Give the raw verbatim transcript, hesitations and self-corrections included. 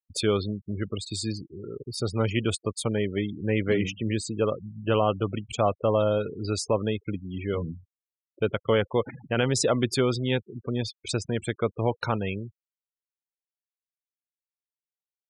ambiciozní tím, že prostě si se snaží dostat co nejvej, nejvejš, tím, že si dělá, dělá dobrý přátelé ze slavných lidí, že jo. To je takové jako, já nevím, jestli ambiciozní je úplně přesný překlad toho cunning,